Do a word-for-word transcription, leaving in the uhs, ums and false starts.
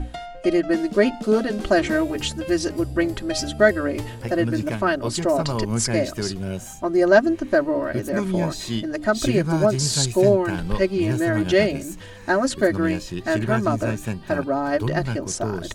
It had been the great good and pleasure which the visit would bring to Missus Gregory that had been the final straw to tip the scales. On the eleventh of February, therefore, in the company of the once scorned Peggy and Mary Jane, Alice Gregory and her mother had arrived at Hillside.